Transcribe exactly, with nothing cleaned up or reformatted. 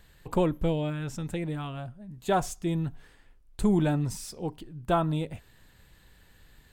Koll på eh, sen tidigare. Justin Tolens och Danny